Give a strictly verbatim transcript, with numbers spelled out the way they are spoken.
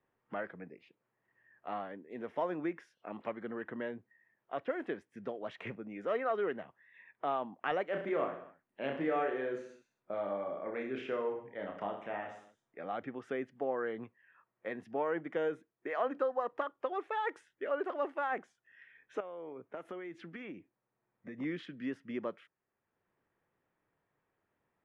my recommendation. Uh, and in the following weeks, I'm probably going to recommend alternatives to Don't Watch Cable News. Oh, you know, I'll do it now. Um, I like N P R. N P R is uh, a radio show and a podcast. A lot of people say it's boring. And it's boring because they only talk about, talk, talk about facts. They only talk about facts. So that's the way it should be. The news should just be about